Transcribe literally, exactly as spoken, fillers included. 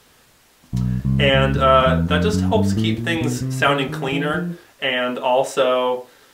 And uh, that just helps keep things sounding cleaner, and also